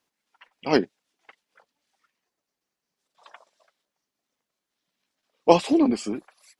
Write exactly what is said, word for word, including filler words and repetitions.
はい。あ、そうなんです。